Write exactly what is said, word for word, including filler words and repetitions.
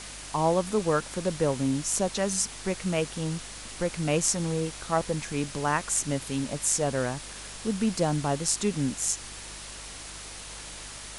All of the work for the building, such as brick making, brick masonry, carpentry, blacksmithing, et cetera, would be done by the students.